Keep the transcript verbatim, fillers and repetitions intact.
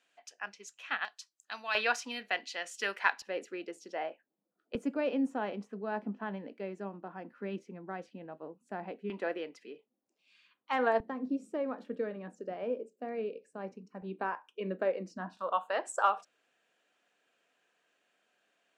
and his cat, and why Yachting and Adventure still captivates readers today. It's a great insight into the work and planning that goes on behind creating and writing a novel, so I hope you enjoy the interview. Emma, thank you so much for joining us today. It's very exciting to have you back in the Boat International office after